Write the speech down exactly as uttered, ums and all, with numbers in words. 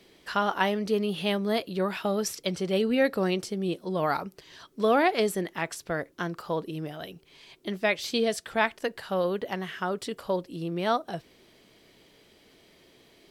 I am Danny Hamlet, your host, and today we are going to meet Laura. Laura is an expert on cold emailing. In fact, she has cracked the code on how to cold email a